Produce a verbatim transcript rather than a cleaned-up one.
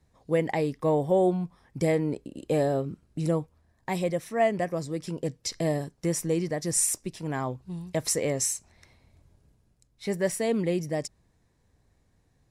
When I go home, then, um, you know, I had a friend that was working at uh, this lady that is speaking now, mm. F C S. She's the same lady that